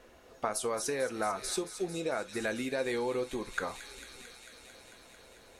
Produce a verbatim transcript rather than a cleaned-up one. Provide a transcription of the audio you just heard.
Pasó a ser la subunidad de la lira de oro turca.